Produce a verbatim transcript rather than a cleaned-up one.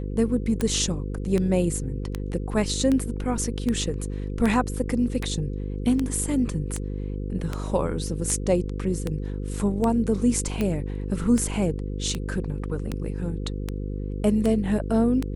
there would be the shock, the amazement, the questions, the prosecutions, perhaps the conviction, and the sentence, and the horrors of a state prison for one the least hair of whose head she could not willingly hurt. And then her own